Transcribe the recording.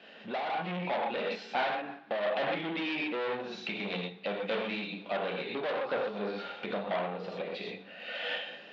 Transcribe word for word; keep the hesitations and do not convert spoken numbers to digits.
largely complex, and uh, ambiguity is kicking in every, every other day because customers become part of the supply chain.